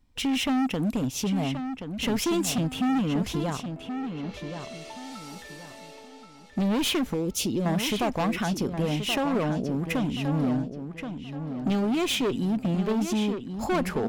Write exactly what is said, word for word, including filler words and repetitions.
之声整点新闻，首先请听内容提要。纽约市府启用时代广场酒店收容无证移民。纽约市移民危机，霍楚